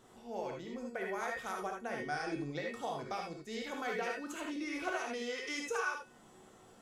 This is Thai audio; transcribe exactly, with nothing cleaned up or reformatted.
โอ้นี่มึงไปไหว้พระวัดไหนมาหรือมึงเล่นของหรือเปล่ามูจี้ทำไมได้ผู้ชายดีๆขนาดนี้อีจับ